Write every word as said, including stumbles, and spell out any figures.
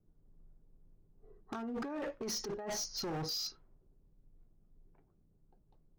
Hunger is the best sauce.